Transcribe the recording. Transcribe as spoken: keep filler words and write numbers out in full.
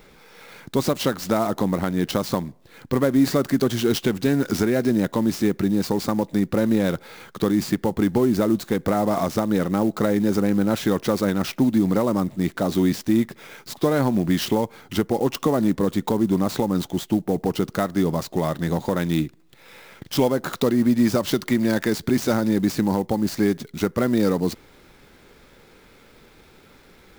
To sa však zdá ako mrhanie časom. Prvé výsledky totiž ešte v deň zriadenia komisie priniesol samotný premiér, ktorý si popri boji za ľudské práva a za mier na Ukrajine zrejme našiel čas aj na štúdium relevantných kazuistík, z ktorého mu vyšlo, že po očkovaní proti covidu na Slovensku stúpol počet kardiovaskulárnych ochorení. Človek, ktorý vidí za všetkým nejaké sprisahanie, by si mohol pomyslieť, že premiérovo